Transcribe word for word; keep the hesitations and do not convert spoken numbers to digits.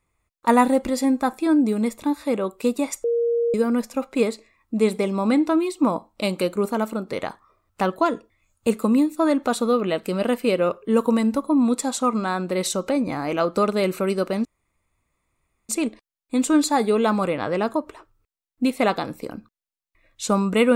a la representación de un extranjero que ya está a nuestros pies desde el momento mismo en que cruza la frontera. Tal cual. El comienzo del pasodoble al que me refiero lo comentó con mucha sorna Andrés Sopeña, el autor de El Florido Pensil, en su ensayo La morena de la copla. Dice la canción: sombrero